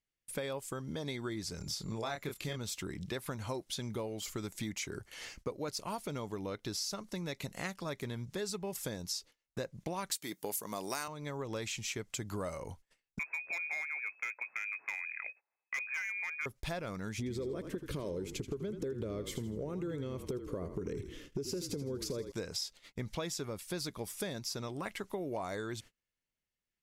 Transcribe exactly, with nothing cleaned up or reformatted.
fail for many reasons, lack of chemistry, different hopes and goals for the future. But what's often overlooked is something that can act like an invisible fence that blocks people from allowing a relationship to grow. Pet owners use electric collars to prevent their dogs from wandering off their property. The system works like this. In place of a physical fence, an electrical wire is